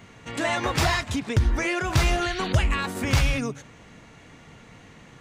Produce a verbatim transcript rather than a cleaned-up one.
Glamour back, keep it real to real in the way I feel.